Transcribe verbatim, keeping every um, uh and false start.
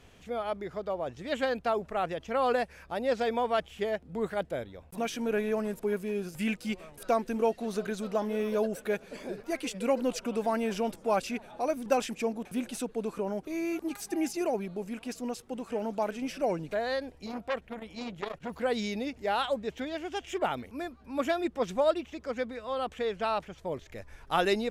Aby hodować zwierzęta, uprawiać rolę, a nie zajmować się buchalterią. W naszym rejonie pojawiły się wilki, w tamtym roku zagryzły dla mnie jałówkę. Jakieś drobne odszkodowanie rząd płaci, ale w dalszym ciągu wilki są pod ochroną i nikt z tym nic nie robi, bo wilk jest u nas pod ochroną bardziej niż rolnik. Ten import, który idzie z Ukrainy, ja obiecuję, że zatrzymamy. My możemy pozwolić tylko, żeby ona przejeżdżała przez Polskę, ale nie